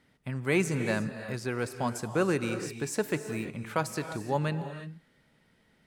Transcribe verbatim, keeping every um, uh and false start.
and raising them is a responsibility specifically entrusted to women